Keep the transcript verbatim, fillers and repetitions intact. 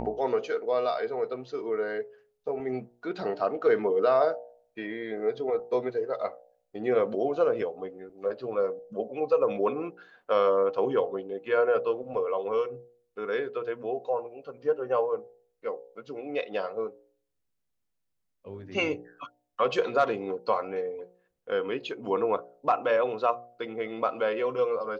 bố con nói chuyện qua lại xong rồi tâm sự này, xong mình cứ thẳng thắn cởi mở ra ấy. Thì nói chung là tôi mới thấy là à, hình như là bố rất là hiểu mình, nói chung là bố cũng rất là muốn uh, thấu hiểu mình này kia, nên là tôi cũng mở lòng hơn. Từ đấy thì tôi thấy bố con cũng thân thiết với nhau hơn, kiểu nói chung cũng nhẹ nhàng hơn. Ôi thì Thì nói chuyện gia đình toàn này mấy chuyện buồn không à? Bạn bè ông làm sao? Tình hình bạn bè yêu đương dạo này